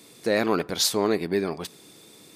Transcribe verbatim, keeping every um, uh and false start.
esterno le persone che vedono questo